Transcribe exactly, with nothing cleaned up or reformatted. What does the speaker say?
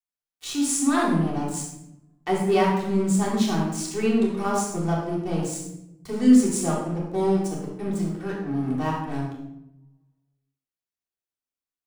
She's smiling at us, as the afternoon sunshine streamed across the lovely face to lose itself in the folds of the crimson curtain in the background.